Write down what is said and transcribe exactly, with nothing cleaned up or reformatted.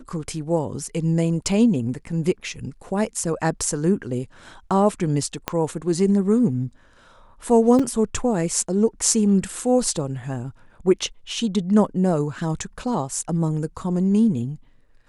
difficulty was in maintaining the conviction quite so absolutely after Mister Crawford was in the room, for once or twice a look seemed forced on her, which she did not know how to class among the common meaning.